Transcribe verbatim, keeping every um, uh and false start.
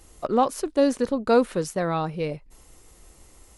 Lots of those little gophers there are here.